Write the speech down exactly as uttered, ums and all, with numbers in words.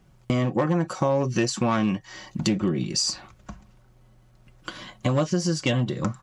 And we're going to call this one degrees. And what this is going to do